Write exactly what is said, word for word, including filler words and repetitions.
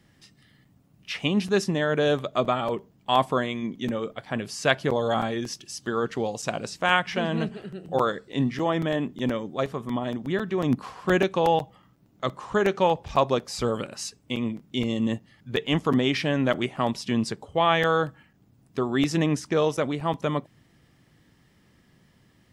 change this narrative about offering, you know, a kind of secularized spiritual satisfaction or enjoyment, you know, life of the mind. We are doing critical, a critical public service in, in the information that we help students acquire, the reasoning skills that we help them acquire.